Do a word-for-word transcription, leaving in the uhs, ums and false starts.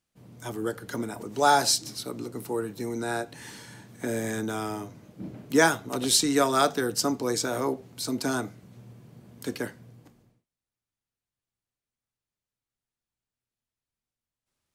I have a record coming out with Blast, so I'm looking forward to doing that. And uh, yeah, I'll just see y'all out there at some place, I hope, sometime. Take care.